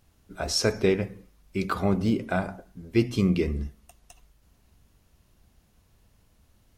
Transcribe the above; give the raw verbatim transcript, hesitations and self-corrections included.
à Sattel et grandit à Wettingen.